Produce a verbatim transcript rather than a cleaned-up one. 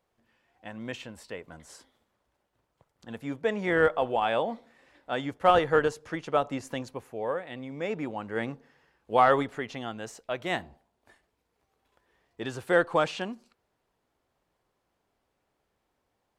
and mission statements. And if you've been here a while, uh, you've probably heard us preach about these things before, and you may be wondering, why are we preaching on this again? It is a fair question.